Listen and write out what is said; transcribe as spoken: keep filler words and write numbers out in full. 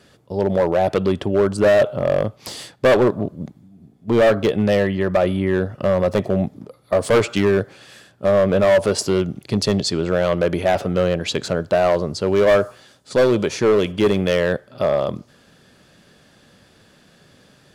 a little more rapidly towards that. Uh, but we're, we are getting there year by year. Um, I think when our first year um, in office, the contingency was around maybe half a million or six hundred thousand. So we are slowly but surely getting there. Um,